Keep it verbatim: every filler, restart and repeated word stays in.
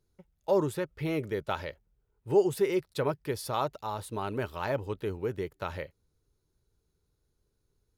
اور اسے پھینک دیتا ہے۔ وہ اسے ایک چمک کے ساتھ آسمان میں غائب ہوتے ہوئے دیکھتا ہے۔